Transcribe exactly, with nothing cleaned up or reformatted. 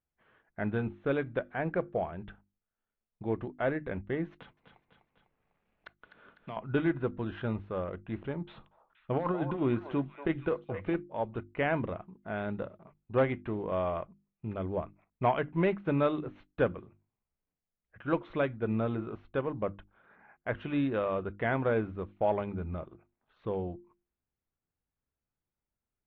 and then select the anchor point, go to edit and paste. Now delete the positions uh, keyframes. Now what we do is to pick the whip of the camera and drag it to uh, null one. Now it makes the null stable. It looks like the null is stable, but actually uh, the camera is uh, following the null. So